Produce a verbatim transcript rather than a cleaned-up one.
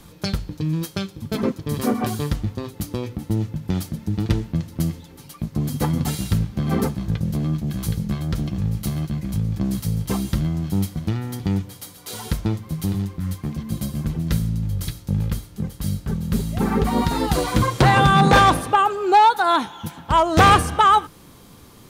I lost my mother, I lost my